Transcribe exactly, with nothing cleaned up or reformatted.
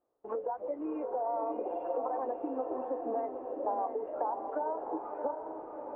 Наблюдатели време на силно трошечне оставка.